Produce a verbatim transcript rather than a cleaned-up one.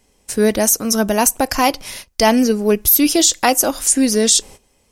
Für dass unsere Belastbarkeit dann sowohl psychisch als auch physisch